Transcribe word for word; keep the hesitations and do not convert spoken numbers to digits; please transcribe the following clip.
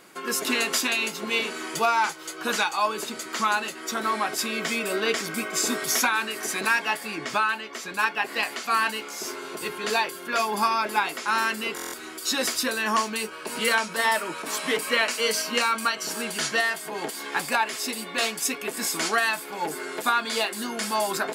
This can't change me, why? Cause I always keep the chronic. Turn on my T V, the Lakers beat the Supersonics. And I got the Ebonics, and I got that Phonics. If you like flow hard like Onyx, just chillin', homie, yeah, I'm battle. Spit that ish, yeah, I might just leave you baffled. I got a chitty bang ticket, this a raffle. Find me at New Mo's.